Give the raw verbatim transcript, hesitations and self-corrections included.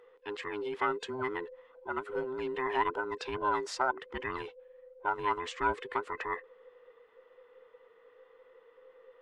Entering, he found two women, one of whom leaned her head upon the table and sobbed bitterly, while the other strove to comfort her.